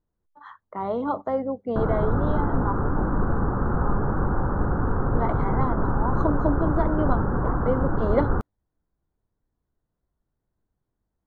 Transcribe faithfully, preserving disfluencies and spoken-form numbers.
Cái Hậu Tây Du Ký đấy nó đại khái là nó không không hấp dẫn như bằng Tản Tinh Du Ký đâu.